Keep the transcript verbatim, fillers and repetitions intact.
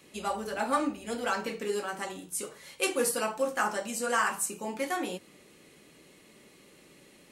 Viveva avuto da bambino durante il periodo natalizio e questo l'ha portato ad isolarsi completamente